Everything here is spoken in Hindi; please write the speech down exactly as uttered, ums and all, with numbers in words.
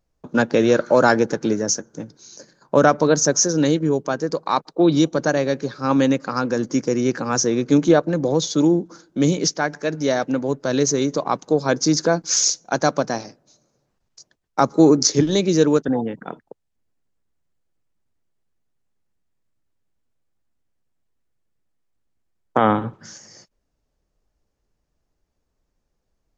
अपना करियर और आगे तक ले जा सकते हैं। और आप अगर सक्सेस नहीं भी हो पाते तो आपको ये पता रहेगा कि हाँ मैंने कहाँ गलती करी है, कहाँ सही है, क्योंकि आपने बहुत शुरू में ही स्टार्ट कर दिया है, आपने बहुत पहले से ही, तो आपको हर चीज का अता पता है। आपको झेलने की जरूरत नहीं है आपको। हाँ